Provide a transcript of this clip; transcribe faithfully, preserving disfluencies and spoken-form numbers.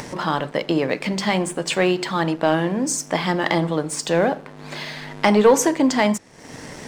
part of the ear. It contains the three tiny bones, the hammer, anvil and stirrup, and it also contains